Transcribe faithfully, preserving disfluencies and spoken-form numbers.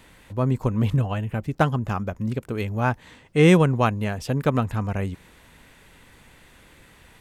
ว่ามีคนไม่น้อยนะครับที่ตั้งคำถามแบบนี้กับตัวเองว่าเอ๊ะวันๆเนี่ยฉันกำลังทำอะไรอยู่